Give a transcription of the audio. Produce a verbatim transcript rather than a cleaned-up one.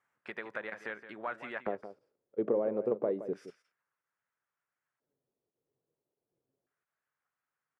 ¿Qué te gustaría hacer igual si viajas? Y probar en otros países.